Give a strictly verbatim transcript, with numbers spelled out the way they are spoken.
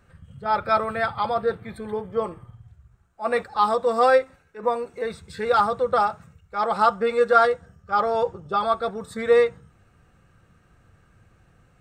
যার কারণে আমাদের কিছু লোকজন অনেক আহত হয় এবং এই সেই আহতটা কারো হাত ভেঙে যায়, কারো জামা কাপড় ছিঁড়ে